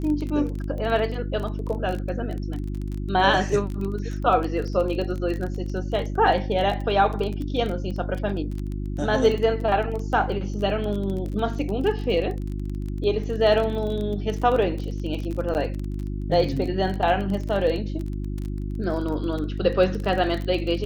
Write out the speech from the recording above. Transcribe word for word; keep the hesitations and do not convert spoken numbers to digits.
Sim, tipo, na verdade eu não fui convidada pro casamento, né? Mas eu vi os stories, eu sou amiga dos dois nas redes sociais. Claro, que era, foi algo bem pequeno, assim, só pra família. Uhum. Mas eles entraram no eles fizeram num, numa segunda-feira e eles fizeram num restaurante, assim, aqui em Porto Alegre. Daí, uhum. tipo, eles entraram no restaurante, no, no, no, tipo, depois do casamento da igreja,